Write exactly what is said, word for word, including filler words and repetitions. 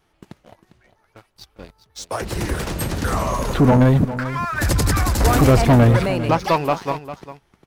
Spike here. No. Too long A. Too long. Too long. Last long, last long, last long.